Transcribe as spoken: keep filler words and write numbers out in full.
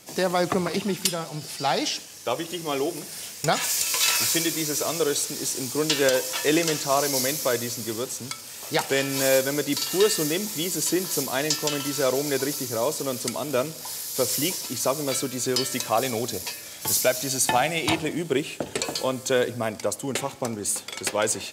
Derweil kümmere ich mich wieder ums Fleisch. Darf ich dich mal loben? Na? Ich finde, dieses Anrösten ist im Grunde der elementare Moment bei diesen Gewürzen. Ja. Denn äh, wenn man die pur so nimmt, wie sie sind, zum einen kommen diese Aromen nicht richtig raus, sondern zum anderen verfliegt, ich sage immer so, diese rustikale Note. Es bleibt dieses feine, edle übrig. Und äh, ich meine, dass du ein Fachmann bist, das weiß ich.